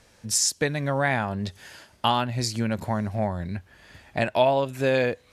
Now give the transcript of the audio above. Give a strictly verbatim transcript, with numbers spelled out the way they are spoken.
spinning around on his unicorn horn, and all of the